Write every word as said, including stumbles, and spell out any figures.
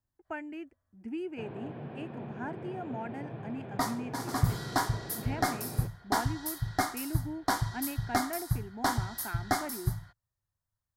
પંડિત દ્વિવેદી એક ભારતીય મોડલ અને અભિનેત્રી છે જેમણે બોલિવૂડ, તેલુગુ અને કન્નડ ફિલ્મોમાં કામ કર્યું.